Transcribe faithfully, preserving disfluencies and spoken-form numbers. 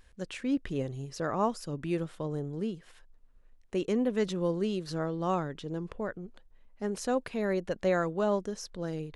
The tree peonies are also beautiful in leaf. The individual leaves are large and important, and so carried that they are well displayed.